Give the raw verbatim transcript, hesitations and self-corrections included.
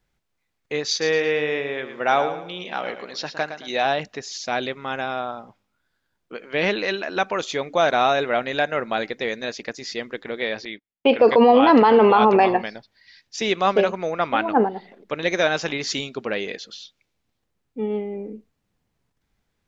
Ese brownie, a ver, con esas cantidades te sale para... ¿Ves el- el- la porción cuadrada del brownie, la normal que te venden así casi siempre? Creo que es así, creo Pico, que como una cuatro mano por más o cuatro más o menos. menos. Sí, más o menos Sí, como una como una mano. mano. Ponele que te van a salir cinco por ahí de esos. Mm,